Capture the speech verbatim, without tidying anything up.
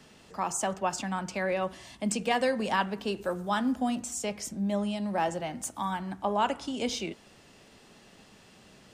across southwestern Ontario, and together we advocate for one point six million residents on a lot of key issues.